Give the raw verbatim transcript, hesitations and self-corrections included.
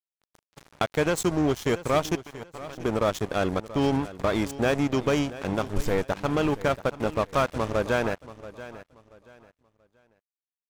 أكد سمو الشيخ راشد بن راشد آل مكتوم رئيس نادي دبي أنه سيتحمل كافة نفقات مهرجان